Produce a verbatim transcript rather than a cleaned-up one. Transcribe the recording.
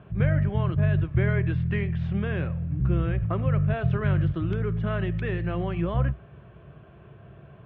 Marijuana has a very distinct smell, okay? I'm gonna pass around just a little tiny bit, and I want you all to